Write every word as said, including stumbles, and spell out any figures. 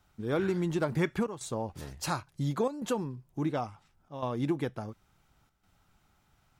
네, 열린민주당 대표로서 네. 자 이건 좀 우리가 어, 이루겠다.